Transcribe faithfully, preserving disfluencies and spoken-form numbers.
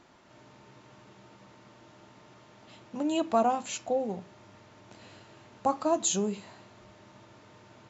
мне пора в школу пока джой